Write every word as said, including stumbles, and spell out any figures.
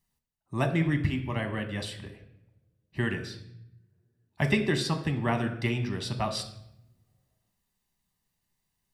Let me repeat what I read yesterday. Here it is. I think there's something rather dangerous about